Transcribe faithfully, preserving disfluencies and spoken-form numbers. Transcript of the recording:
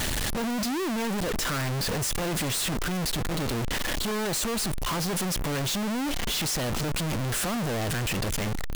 But do you know that at times, in spite of your supreme stupidity, you're a source of positive inspiration to me? She said, looking at me from the edge, venturing to think.